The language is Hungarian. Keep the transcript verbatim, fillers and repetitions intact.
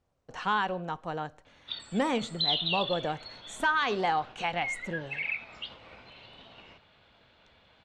Három nap alatt mentsd meg magadat, szállj le a keresztről!